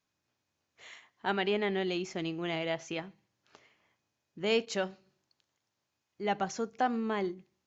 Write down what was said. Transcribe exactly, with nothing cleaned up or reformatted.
A Mariana no le hizo ninguna gracia. De hecho, la pasó tan mal